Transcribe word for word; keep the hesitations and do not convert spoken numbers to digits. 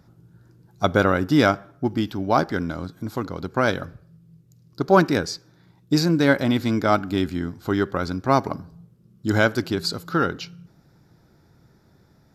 A better idea would be to wipe your nose and forgo the prayer. The point is, isn't there anything God gave you for your present problem? You have the gifts of courage.